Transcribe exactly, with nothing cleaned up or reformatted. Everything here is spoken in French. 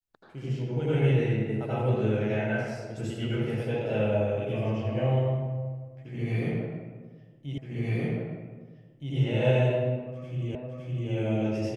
J'ai beaucoup aimé les travaux de Lernas, le studio qui a fait euh, Evangelion, puis, puis I L, puis, puis euh,